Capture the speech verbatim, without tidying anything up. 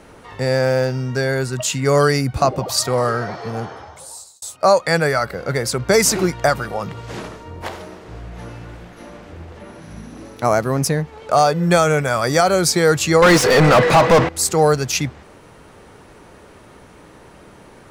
And there's a Chiori pop-up store. In a, oh, and Ayaka. Okay, so basically everyone. Oh, everyone's here? Uh, no, no, no. Ayato's here. Chiori's in a pop-up store that she